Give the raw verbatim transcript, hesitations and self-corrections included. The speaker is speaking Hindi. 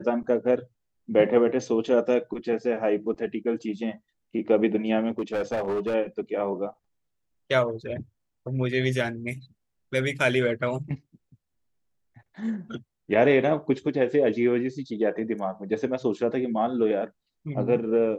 इंसान का घर बैठे बैठे सोच रहा था कुछ ऐसे हाइपोथेटिकल चीजें कि कभी दुनिया में कुछ ऐसा हो जाए तो क्या होगा। क्या हो जाए, अब मुझे भी जानने। मैं भी खाली बैठा हूँ। यार ये ना कुछ कुछ ऐसे अजीब अजीब सी चीजें आती है दिमाग में। जैसे मैं सोच रहा था कि मान लो यार, हम्म। अगर